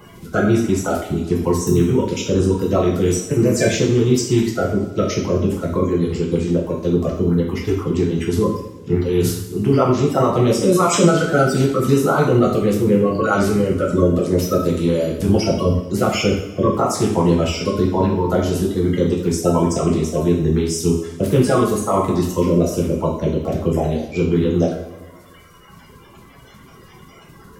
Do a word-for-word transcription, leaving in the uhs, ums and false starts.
tak niskiej stawki nigdzie w Polsce nie było, to cztery złote dalej to jest tendencja średnio niskiej stawki. Dla przykładu w Krakowie wiem, że godzina płatnego parkowania kosztuje około dziewięć złotych. To jest duża różnica, natomiast nie zawsze narzekający się pewnie znajdą, natomiast mówię, no, realizują pewną, pewną strategię. Wymusza to zawsze rotację, ponieważ do tej pory było tak, że zwykle weekendy ktoś stawał i cały dzień stał w jednym miejscu. W tym celu została kiedyś stworzona strefa płatnego parkowania, żeby jednak